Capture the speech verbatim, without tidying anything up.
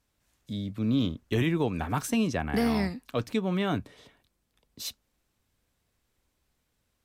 이분이 열일곱 남학생이잖아요. 네. 어떻게 보면